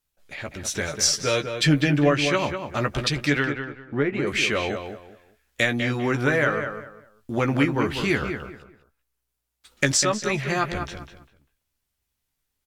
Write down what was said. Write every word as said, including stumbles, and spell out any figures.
happenstance uh, tuned into our show on a particular radio show, and you were there when we were here, and something happened.